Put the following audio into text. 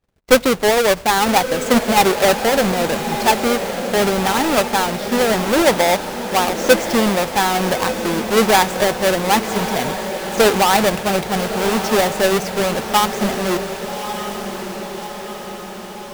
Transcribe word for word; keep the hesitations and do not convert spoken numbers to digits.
fifty-four were found at the Cincinnati Airport in northern Kentucky, forty-nine were found here in Louisville, while sixteen were found at the Bluegrass Airport in Lexington. Statewide in twenty twenty-three, T S A screened approximately